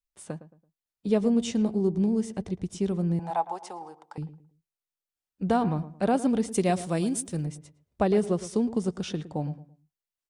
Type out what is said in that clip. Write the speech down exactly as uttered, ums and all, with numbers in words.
Я вымученно улыбнулась отрепетированной на работе улыбкой. Дама, разом растеряв воинственность, полезла в сумку за кошельком.